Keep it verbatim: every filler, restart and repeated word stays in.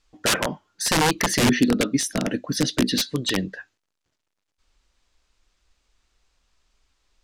Però, se Nick sia riuscito ad avvistare questa specie sfuggente.